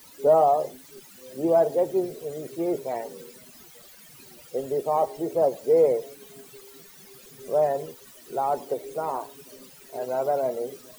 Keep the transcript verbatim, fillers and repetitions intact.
So, you are getting initiation in this auspicious day when Lord Krishna and Radharani